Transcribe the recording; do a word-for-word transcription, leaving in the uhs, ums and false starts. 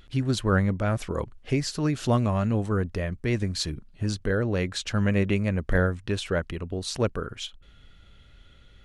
He was wearing a bathrobe, hastily flung on over a damp bathing suit, his bare legs terminating in a pair of disreputable slippers.